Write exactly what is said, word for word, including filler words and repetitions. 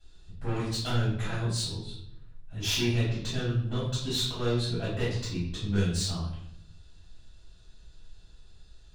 bore its own counsels, and she had determined not to disclose her identity to Mernside.